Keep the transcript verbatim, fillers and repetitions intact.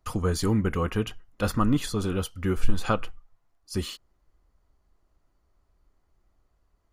Introversion bedeutet, dass man nicht so sehr das Bedürfnis hat, sich